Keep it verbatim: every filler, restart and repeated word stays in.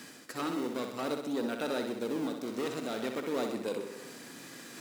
ಖಾನ್ ಒಬ್ಬ ಭಾರತೀಯ ನಟರಾಗಿದ್ದರು ಮತ್ತು ದೇಹದ ಅಡೆಪಟುವಾಗಿದ್ದರು.